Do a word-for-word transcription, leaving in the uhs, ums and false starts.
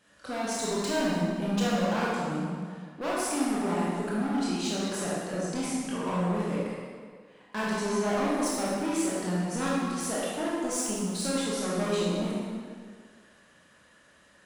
Class to determine, in general outline, what scheme of life the community shall accept as decent or honorific, and it is their office by precept and example to set forth the scheme of social salvation in